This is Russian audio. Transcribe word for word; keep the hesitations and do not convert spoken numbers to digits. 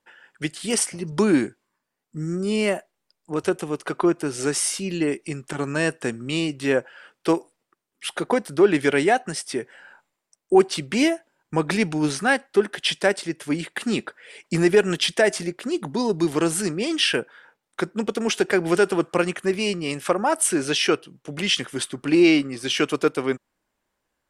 Ведь если бы не вот это вот какое-то засилие интернета, медиа, то с какой-то долей вероятности о тебе могли бы узнать только читатели твоих книг. И, наверное, читателей книг было бы в разы меньше, ну, потому что как бы вот это вот проникновение информации за счет публичных выступлений, за счет вот этого